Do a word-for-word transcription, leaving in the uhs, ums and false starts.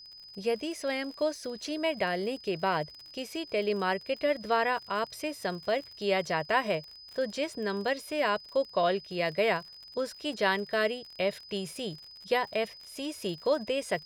यदि स्वयं को सूची में डालने के बाद किसी टेलीमार्केटर द्वारा आपसे संपर्क किया जाता है, तो जिस नंबर से आपको कॉल किया गया, उसकी जानकारी एफ़ टी सी या एफ़ सी सी को दे सकते हैं।